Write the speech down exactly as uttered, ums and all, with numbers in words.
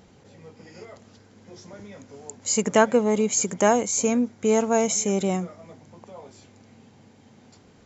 всегда говори всегда семь первая серия